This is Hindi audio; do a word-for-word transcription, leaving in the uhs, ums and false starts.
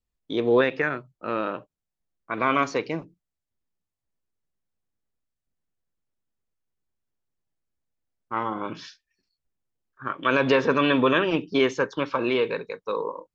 ये वो है क्या? अ, अनानास है क्या? हाँ हाँ, मतलब जैसे तुमने बोला ना कि ये सच में फली है करके, तो